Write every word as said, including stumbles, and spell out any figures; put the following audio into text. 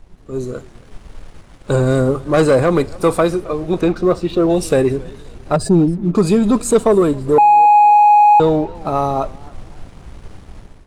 Pois é. Ah, mas é, realmente, então faz algum tempo que você não assiste algumas séries, né? Assim, inclusive do que você falou aí, de The Então, a,